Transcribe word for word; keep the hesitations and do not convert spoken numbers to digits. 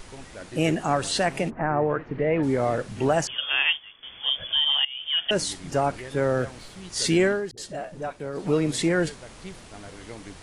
In our second hour today, we are blessed. Doctor Sears, uh, Doctor William Sears.